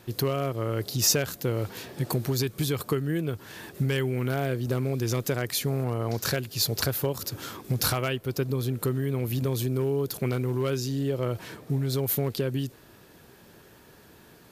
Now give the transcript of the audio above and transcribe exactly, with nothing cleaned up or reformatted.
Territoire euh, qui certes euh, est composé de plusieurs communes, mais où on a évidemment des interactions euh, entre elles qui sont très fortes. On travaille peut-être dans une commune, on vit dans une autre, on a nos loisirs, euh, ou nos enfants qui habitent